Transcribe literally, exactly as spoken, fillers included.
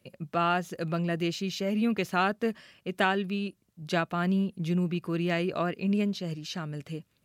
बाज़ बांग्लादेशी शहरियों के साथ इतालवी, जापानी, जनूबी कोरियाई और इंडियन शहरी शामिल थे।